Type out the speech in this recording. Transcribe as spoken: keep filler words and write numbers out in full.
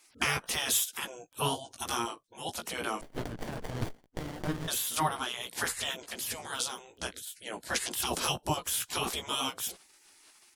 Baptist and all of the multitude of is sort of a, a Christian consumerism that's, you know, Christian self-help books, coffee mugs,